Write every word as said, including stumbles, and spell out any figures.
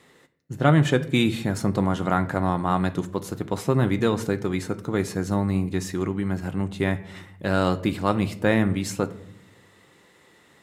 Zdravím všetkých, ja som Tomáš Vránka, no a máme tu v podstate posledné video z tejto výsledkovej sezóny, kde si urobíme zhrnutie tých hlavných tém, výsledkov